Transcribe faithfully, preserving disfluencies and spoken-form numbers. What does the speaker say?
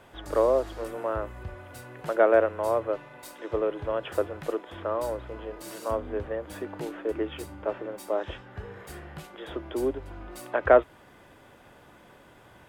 próximos, uma, uma galera nova de Belo Horizonte fazendo produção, assim, de, de novos eventos. Fico feliz de estar fazendo parte disso tudo. A casa